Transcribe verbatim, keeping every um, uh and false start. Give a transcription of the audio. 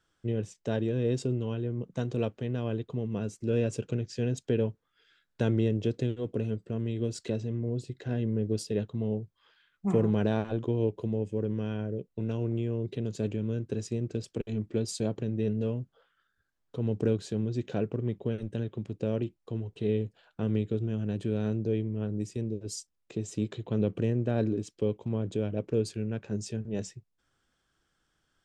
universitario de esos no vale mo- tanto la pena, vale como más lo de hacer conexiones, pero también yo tengo, por ejemplo, amigos que hacen música y me gustaría como Mm, formar algo, como formar una unión que nos ayudemos entre sí. Entonces, por ejemplo, estoy aprendiendo como producción musical por mi cuenta en el computador y como que amigos me van ayudando y me van diciendo es- que sí, que cuando aprenda les puedo como ayudar a producir una canción y así.